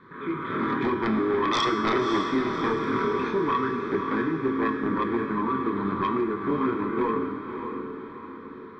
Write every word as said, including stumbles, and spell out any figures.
Yo como afectado con tiempo sumamente feliz de poder compartir este momento con mi familia, con todos.